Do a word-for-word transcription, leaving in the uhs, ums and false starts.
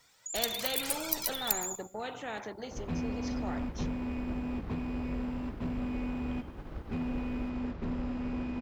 As they moved along, the boy tried to listen to his heart.